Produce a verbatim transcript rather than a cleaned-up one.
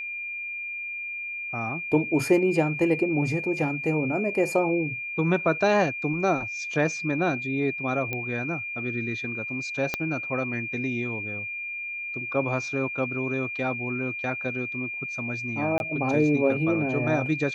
हाँ। तुम उसे नहीं जानते लेकिन मुझे तो जानते हो ना मैं कैसा हूँ। तुम्हें पता है तुम ना स्ट्रेस में ना, जो ये तुम्हारा हो गया ना अभी रिलेशन का, तुम स्ट्रेस में ना थोड़ा मेंटली ये हो गए हो। तुम कब हंस रहे हो, कब रो रहे हो, क्या बोल रहे हो, क्या कर रहे हो, तुम्हें खुद समझ नहीं आ हाँ रहा, कुछ जज भाई नहीं कर पा वही रहा हूँ ना जो मैं यार। अभी जज